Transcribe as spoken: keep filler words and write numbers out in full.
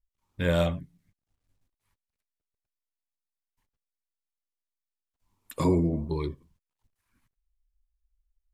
Ja. Oh boy.